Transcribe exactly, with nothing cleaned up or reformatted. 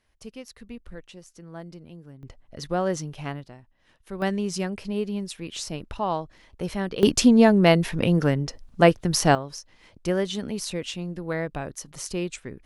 Tickets could be purchased in London, England, as well as in Canada. For when these young Canadians reached Saint Paul, they found eighteen young men from England, like themselves, diligently searching the whereabouts of the stage route.